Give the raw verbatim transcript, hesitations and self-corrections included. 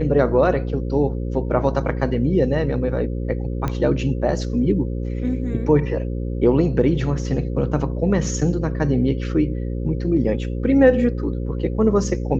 lembrei agora que eu tô vou para voltar para academia, né? Minha mãe vai, vai compartilhar o Gym Pass comigo. Uhum. E, poxa, eu lembrei de uma cena que quando eu tava começando na academia que foi muito humilhante. Primeiro de tudo, porque quando você